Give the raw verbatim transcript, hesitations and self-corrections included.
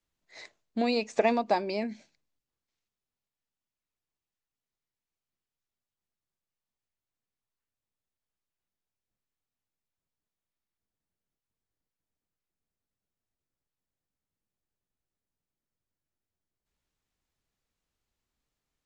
Muy extremo también.